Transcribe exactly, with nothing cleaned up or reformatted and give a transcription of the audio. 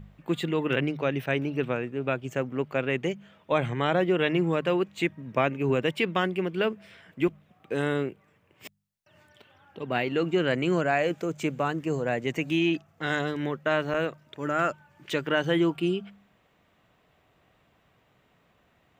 कुछ लोग running qualify नहीं कर पा रहे थे, बाकी सब लोग कर रहे थे। और हमारा जो रनिंग हुआ था वो चिप बांध के हुआ था। चिप बांध के मतलब जो आ, तो भाई लोग जो रनिंग हो रहा है तो चिप बांध के हो रहा है। जैसे कि आ, मोटा सा थोड़ा चक्रा सा जो कि